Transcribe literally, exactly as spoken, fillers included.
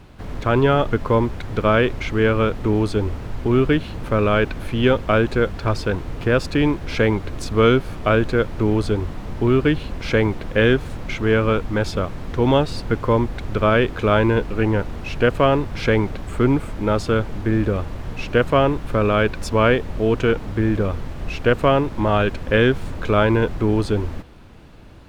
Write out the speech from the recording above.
Tanja bekommt drei schwere Dosen. Ulrich verleiht vier alte Tassen. Kerstin schenkt zwölf alte Dosen. Ulrich schenkt elf schwere Messer. Thomas bekommt drei kleine Ringe. Stefan schenkt fünf nasse Bilder. Stefan verleiht zwei rote Bilder. Stefan malt elf kleine Dosen.